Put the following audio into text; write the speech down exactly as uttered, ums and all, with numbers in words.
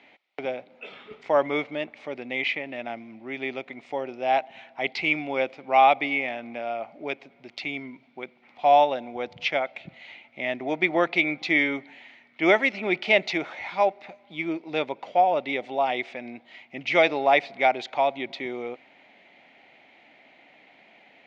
for the for our movement, for the nation, and I'm really looking forward to that. I team with Robbie and uh, with the team with Paul and with Chuck, and we'll be working to do everything we can to help you live a quality of life and enjoy the life that God has called you to.